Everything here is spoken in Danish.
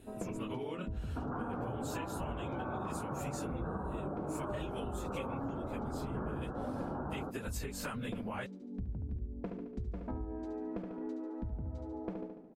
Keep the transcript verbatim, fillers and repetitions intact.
to tusind og otte med Poul seks-dronningen, men ligesom fik sådan øh, for alvor sit gennembrud, kan man sige, med digte eller tekstsamlingen White.